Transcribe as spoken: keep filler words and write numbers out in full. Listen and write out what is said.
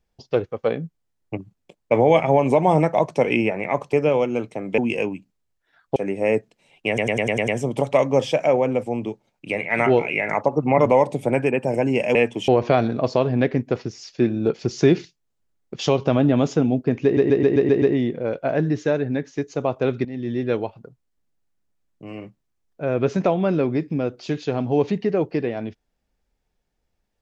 مختلفه، فاهم؟ مم. طب هو هو نظامها هناك اكتر ايه يعني، اكتر كده ولا الكامباوي قوي؟ شاليهات يعني يعني يعني, يعني مثلا بتروح تأجر شقة ولا فندق؟ يعني انا هو يعني اعتقد مرة دورت في فنادق لقيتها غالية قوي وش- هو فعلا الاسعار هناك، انت في الس- في ال- في الصيف، في شهر تمانية مثلا ممكن تلاقي تلاقي تلاقي تلاقي آه، اقل سعر هناك ستة سبعة آلاف جنيه لليله واحده. مم. آه، بس انت عموما لو جيت ما تشيلش هم، هو في كده وكده يعني.